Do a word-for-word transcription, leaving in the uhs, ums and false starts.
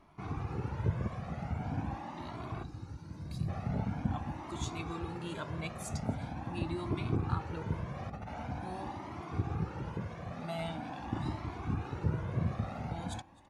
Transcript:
अब कुछ नहीं बोलूँगी। अब नेक्स्ट वीडियो में आप लोगों को मैं